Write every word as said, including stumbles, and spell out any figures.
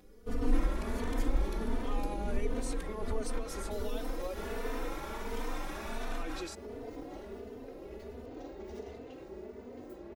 Uh, he was a Northwest bus his whole life, but I just...